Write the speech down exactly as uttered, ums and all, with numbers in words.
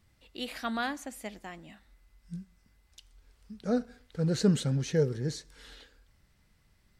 y jamás hacer daño.